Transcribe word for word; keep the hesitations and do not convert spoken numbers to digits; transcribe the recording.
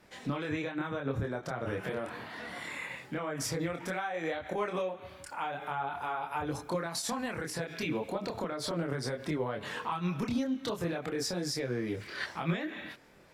No le diga nada a los de la tarde, pero... No, el Señor trae de acuerdo a, a, a, a los corazones receptivos. ¿Cuántos corazones receptivos hay? Hambrientos de la presencia de Dios. Amén.